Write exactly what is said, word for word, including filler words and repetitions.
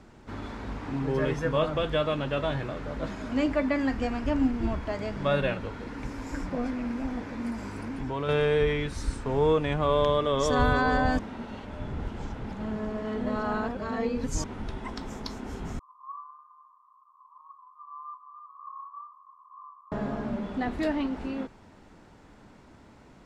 बोले बस बस ज़्यादा ना ज़्यादा हिलाओ ज़्यादा नहीं कड्डन लगे मैं क्या मोटा जे बस रहने दो बोले सो निहाल Love you, hanky.